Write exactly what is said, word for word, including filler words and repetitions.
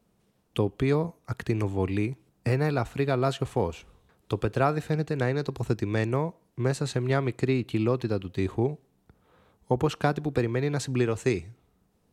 το οποίο ακτινοβολεί ένα ελαφρύ γαλάζιο φως. Το πετράδι φαίνεται να είναι τοποθετημένο μέσα σε μια μικρή κοιλότητα του τοίχου, όπως κάτι που περιμένει να συμπληρωθεί.